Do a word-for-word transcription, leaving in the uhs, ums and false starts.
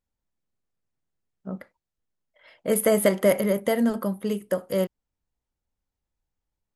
Ok. Este es el, te- el eterno conflicto, el